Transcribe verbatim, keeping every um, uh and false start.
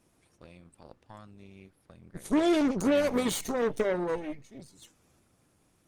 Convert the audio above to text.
Flame fall upon thee. Flame grant. Flame grant me strength, O Lord. Jesus.